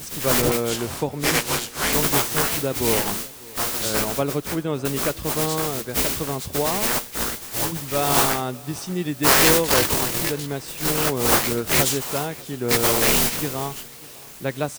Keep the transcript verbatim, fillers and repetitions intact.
qui va le, le former dans le dessin tout d'abord. Euh, on va le retrouver dans les années quatre-vingts, vers quatre-vingt-trois, où il va dessiner les décors pour un film d'animation de Frazetta qui le, qui créera la glace